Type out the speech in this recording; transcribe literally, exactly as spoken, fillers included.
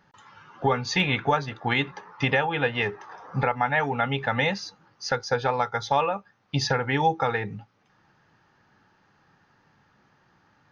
Quan sigui quasi cuit, tireu-hi la llet, remeneu una mica més, sacsejant la cassola, i serviu-ho calent.